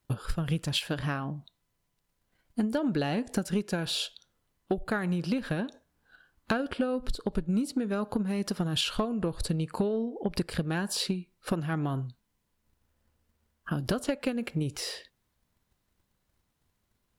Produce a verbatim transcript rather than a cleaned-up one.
van Rita's verhaal. En dan blijkt dat Rita's elkaar niet liggen uitloopt op het niet meer welkom heten van haar schoondochter Nicole op de crematie van haar man. Nou, dat herken ik niet.